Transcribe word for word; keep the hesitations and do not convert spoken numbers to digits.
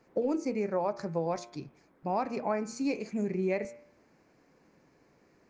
Ons het die raad gewaarsku, maar die A N C ignoreer